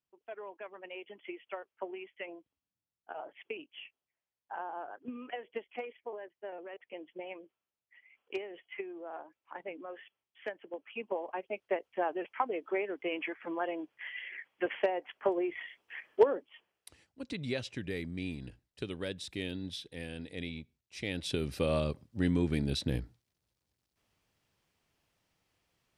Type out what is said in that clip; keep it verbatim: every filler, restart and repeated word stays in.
federal government agencies start policing uh, speech. Uh, as distasteful as the Redskins name is to, uh, I think, most sensible people, I think that uh, there's probably a greater danger from letting the feds police words. What did yesterday mean to the Redskins and any chance of uh, removing this name?